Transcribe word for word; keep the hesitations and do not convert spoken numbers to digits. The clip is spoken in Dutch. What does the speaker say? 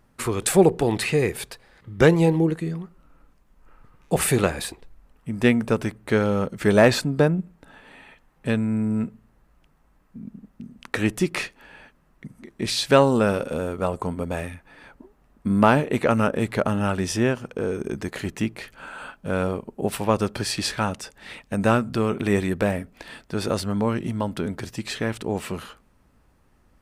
voor het volle pond geeft. Ben jij een moeilijke jongen? Of veeleisend? Ik denk dat ik uh, veeleisend ben. En kritiek is wel uh, uh, welkom bij mij. Maar ik, ana- ik analyseer uh, de kritiek uh, over wat het precies gaat. En daardoor leer je bij. Dus als me morgen iemand een kritiek schrijft over